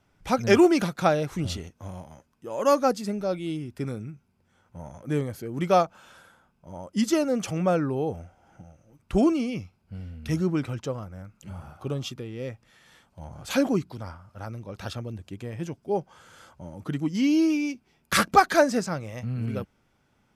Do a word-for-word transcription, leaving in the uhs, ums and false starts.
박 네. 에로미 가카의 훈시 네. 어, 여러 가지 생각이 드는 어, 내용이었어요. 우리가 어, 이제는 정말로 어, 돈이 음. 계급을 결정하는 아. 그런 시대에 어, 살고 있구나라는 걸 다시 한번 느끼게 해줬고 어, 그리고 이 각박한 세상에 음. 우리가